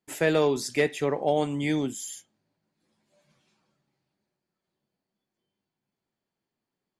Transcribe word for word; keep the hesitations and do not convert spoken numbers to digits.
fellows get your own news.